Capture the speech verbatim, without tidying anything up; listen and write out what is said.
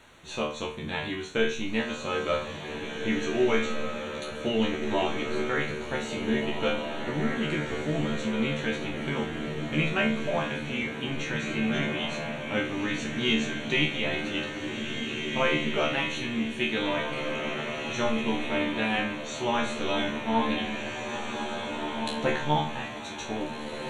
something that he was virtually never sober. He was always falling apart. It was a very depressing movie, but a really good performance and an interesting film. And he's made quite a few interesting movies over recent years that have deviated. Like, if you've got an action figure like Jean-Claude Van Damme, Sly Stallone, Arnie, they can't act at all.